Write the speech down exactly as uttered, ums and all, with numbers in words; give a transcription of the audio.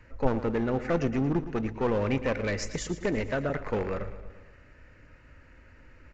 racconta del naufragio di un gruppo di coloni terrestri sul pianeta Darkover.